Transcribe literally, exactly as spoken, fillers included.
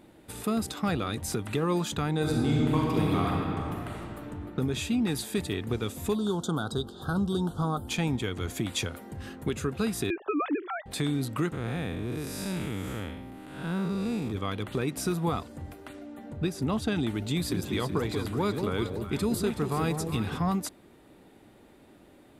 First highlights of Gerolsteiner's new bottling line. The machine is fitted with a fully automatic handling part changeover feature, which replaces two's grip divider plates as well. This not only reduces the operator's workload, it also provides enhanced